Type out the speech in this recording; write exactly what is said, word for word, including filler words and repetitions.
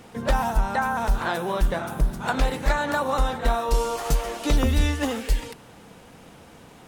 I wonder, Americana wonder, oh, can you reason?